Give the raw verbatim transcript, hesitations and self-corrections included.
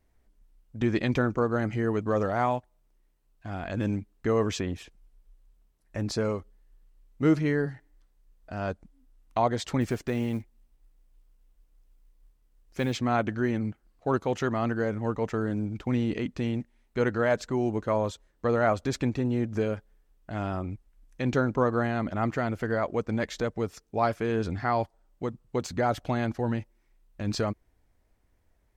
do the intern program here with Brother Al, uh, and then go overseas. And so move here, uh, August twenty fifteen, finish my degree in horticulture, my undergrad in horticulture in twenty eighteen, go to grad school because Brother Al's discontinued the um, intern program, and I'm trying to figure out what the next step with life is and how, what what's God's plan for me. And so I'm